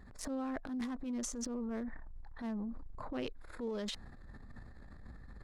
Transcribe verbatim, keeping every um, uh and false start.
So our unhappiness is over. I'm quite foolish.